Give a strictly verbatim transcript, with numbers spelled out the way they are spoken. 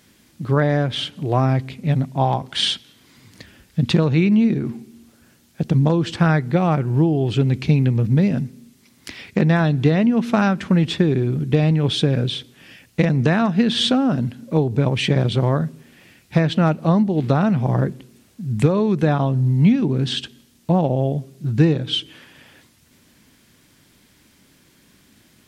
grass like an ox, until he knew that the Most High God rules in the kingdom of men. And now in Daniel five twenty-two, Daniel says, "And thou his son, O Belshazzar, hast not humbled thine heart, though thou knewest all this."